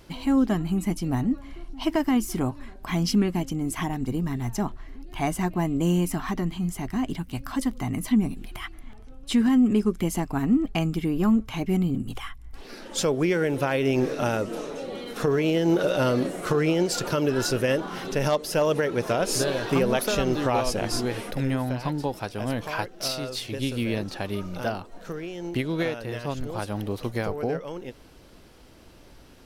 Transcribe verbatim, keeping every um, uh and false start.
해오던 행사지만 해가 갈수록 관심을 가지는 사람들이 많아져 대사관 내에서 하던 행사가 이렇게 커졌다는 설명입니다. 주한 미국 대사관 앤드류 영 대변인입니다. So we are inviting uh, Korean um, Koreans to come to this event to help celebrate with us 네, the election process. 미국의 대통령 선거 과정을 같이 즐기기 위한 자리입니다. 미국의 대선 과정도 소개하고